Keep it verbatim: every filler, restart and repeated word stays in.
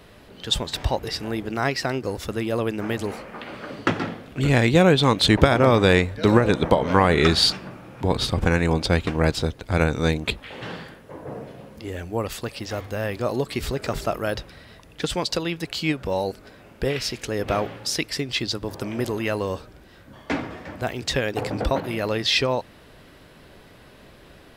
Just wants to pot this and leave a nice angle for the yellow in the middle. Yeah, yellows aren't too bad, are they? The red at the bottom right is what's stopping anyone taking reds, I, I don't think. Yeah, what a flick he's had there. He got a lucky flick off that red. Just wants to leave the cue ball basically about six inches above the middle yellow. That in turn, he can pot the yellow. He's short.